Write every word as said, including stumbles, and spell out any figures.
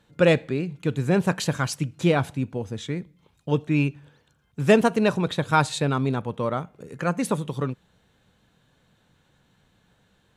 πρέπει και ότι δεν θα ξεχαστεί και αυτή η υπόθεση, ότι δεν θα την έχουμε ξεχάσει σε ένα μήνα από τώρα. Κρατήστε αυτό το χρόνο.